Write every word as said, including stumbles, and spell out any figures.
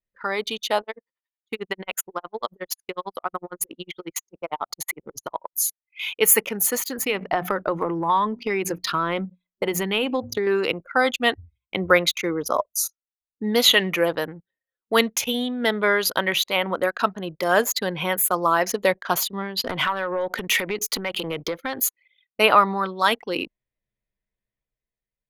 encourage each other to the next level of their skills are the ones that usually stick it out to see the results. It's the consistency of effort over long periods of time that is enabled through encouragement and brings true results. Mission-driven. When team members understand what their company does to enhance the lives of their customers and how their role contributes to making a difference, they are more likely